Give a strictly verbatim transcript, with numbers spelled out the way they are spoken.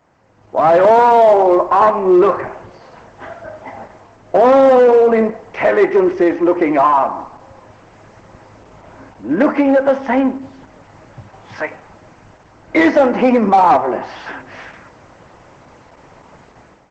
Why, all onlookers, all intelligences looking on, looking at the saints, say, isn't he marvelous?